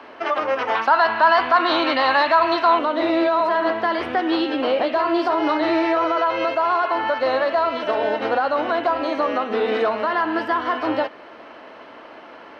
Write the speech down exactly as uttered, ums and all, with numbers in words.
Savetta le stamiline, le carni sono nio. Savetta le stamiline, le carni sono nio. La lamma sa conta che le carni sono, la dome carni sono nio. La lamma sa conta